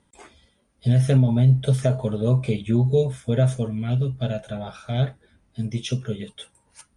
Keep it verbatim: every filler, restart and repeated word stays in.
En ese momento se acordó que Yugo fuera formado para trabajar en dicho proyecto.